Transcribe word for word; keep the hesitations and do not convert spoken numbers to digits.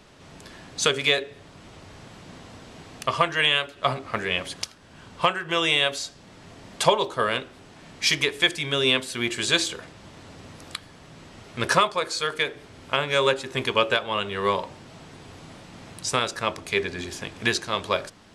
So if you get one hundred amps, one hundred amps, one hundred milliamps total current, you should get fifty milliamps through each resistor. In the complex circuit, I'm going to let you think about that one on your own. It's not as complicated as you think. It is complex.